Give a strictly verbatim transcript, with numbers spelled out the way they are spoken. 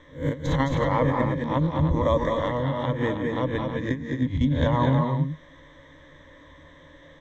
Times where I've been, I'm, I'm going out there, I've been, I've been, I've been beat down.